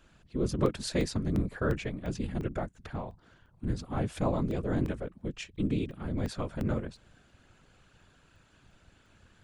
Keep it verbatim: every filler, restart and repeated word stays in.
He was about to say something encouraging as he handed back the towel, when his eye fell on the other end of it, which, indeed, I myself had noticed.